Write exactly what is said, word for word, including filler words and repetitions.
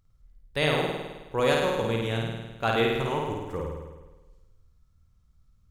তেওঁ প্ৰয়াত কমেডিয়ান কাদেৰ খানৰ পুত্ৰ।